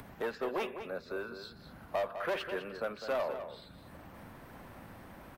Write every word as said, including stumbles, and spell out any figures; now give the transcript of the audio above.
is the weaknesses of Christians themselves.